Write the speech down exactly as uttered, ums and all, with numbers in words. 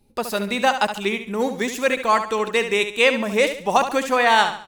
ਪਸੰਦੀਦਾ ਅਥਲੀਟ ਨੂੰ ਵਿਸ਼ਵ ਰਿਕਾਰਡ ਤੋੜਦੇ ਦੇਖ ਕੇ ਮਹੇਸ਼ ਬਹੁਤ ਖੁਸ਼ ਹੋਇਆ।